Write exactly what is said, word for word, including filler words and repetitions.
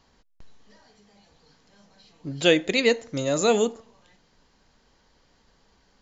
джой привет меня зовут